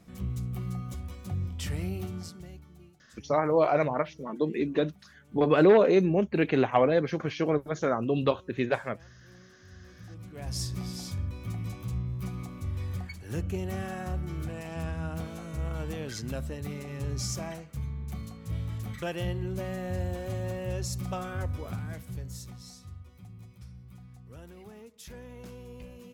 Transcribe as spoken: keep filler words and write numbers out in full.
بصراحه اللي هو انا ما اعرفش عندهم ايه بجد، وببقى اللي هو ايه مدرك اللي حواليا، بشوف الشغل مثلا عندهم ضغط في زحمه looking out now there's nothing in sight but endless barbed wire fences, runaway trains.